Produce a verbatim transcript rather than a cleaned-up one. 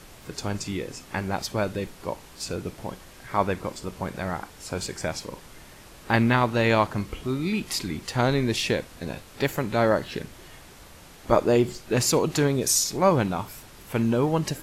for twenty years, and that's where they've got to the point, how they've got to the point they're at, so successful. And now they are completely turning the ship in a different direction, but they've they're sort of doing it slow enough for no one to